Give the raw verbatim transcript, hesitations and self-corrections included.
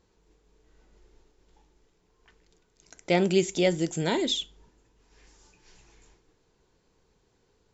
ты английский язык знаешь